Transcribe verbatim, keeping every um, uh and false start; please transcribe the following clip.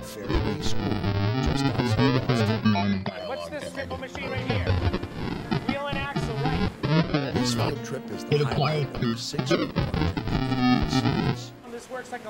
Faraday School, just outside Boston. What's this simple machine right here? Wheel and axle, right? This field trip is the highlight of the six-week project in science. This works like a